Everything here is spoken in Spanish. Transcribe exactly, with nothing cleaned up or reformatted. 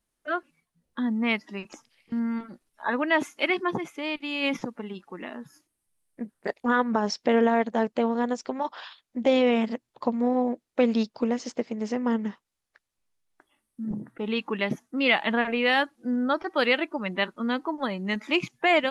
A Netflix. Mm, algunas, ¿eres más de series o películas? Ambas, pero la verdad tengo ganas como de ver como películas este fin de semana. Mm, películas. Mira, en realidad no te podría recomendar una como de Netflix, pero